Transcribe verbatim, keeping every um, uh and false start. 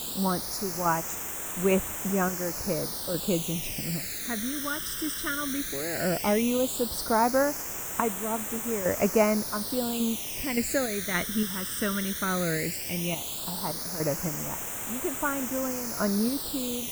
want to watch with younger kids or kids in general. Have you watched his channel before, or are you a subscriber? I'd love to hear. Again, I'm feeling kind of silly that he has so many followers and yet I hadn't heard of him yet. You can find Julian on YouTube